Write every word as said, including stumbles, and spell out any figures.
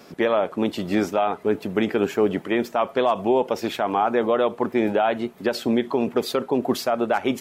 pela, como a gente diz lá, quando a gente brinca no show de prêmios, estava pela boa para ser chamado e agora é a oportunidade de assumir como professor concursado da Rede